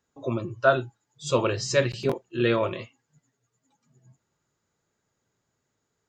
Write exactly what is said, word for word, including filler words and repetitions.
documental sobre Sergio Leone.